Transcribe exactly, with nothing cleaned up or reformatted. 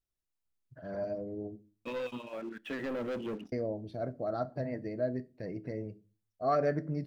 آه، اه، التشيكن افنجرز. ايوه مش عارف، والعاب تانية زي لعبة ايه تاني. اه لعبة نيد